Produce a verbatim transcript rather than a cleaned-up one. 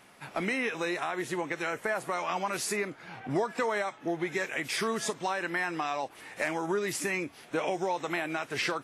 Immediately, obviously won't get there that fast, but I, I want to see them work their way up where we get a true supply-demand model, and we're really seeing the overall demand, not the short